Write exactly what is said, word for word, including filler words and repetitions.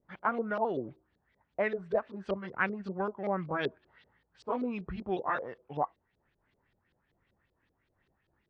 I don't know. And it's definitely something I need to work on, but so many people are